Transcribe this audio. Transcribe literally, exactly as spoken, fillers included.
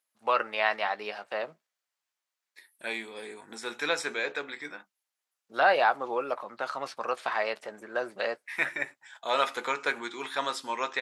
اجبرني يعني عليها، فاهم؟ ايوه ايوه، نزلت لها سباقات قبل كده؟ لا يا عم، بقول لك عملتها خمس مرات في حياتي انزل لها سباقات. اه انا افتكرتك بتقول خمس مرات